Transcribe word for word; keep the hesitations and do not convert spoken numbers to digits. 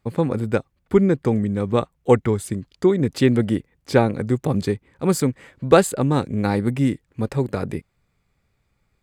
ꯃꯐꯝ ꯑꯗꯨꯗ ꯄꯨꯟꯅ ꯇꯣꯡꯃꯤꯟꯅꯕ ꯑꯣꯇꯣꯁꯤꯡ ꯇꯣꯏꯅ ꯆꯦꯟꯕꯒꯤ ꯆꯥꯡ ꯑꯗꯨ ꯄꯥꯝꯖꯩ, ꯑꯃꯁꯨꯡ ꯕꯁ ꯑꯃ ꯉꯥꯏꯕꯒꯤ ꯃꯊꯧ ꯇꯥꯗꯦ꯫